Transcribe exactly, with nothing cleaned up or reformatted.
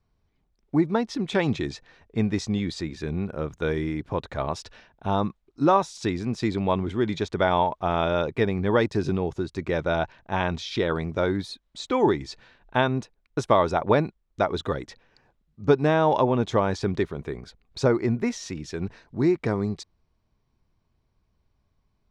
We've made some changes in this new season of the podcast. Um, last season, season one, was really just about uh, getting narrators and authors together and sharing those stories. And as far as that went, that was great. But now I want to try some different things. So in this season, we're going to